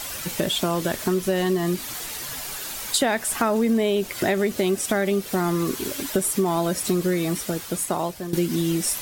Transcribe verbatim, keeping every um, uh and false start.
official that comes in and checks how we make everything, starting from the smallest ingredients like the salt and the yeast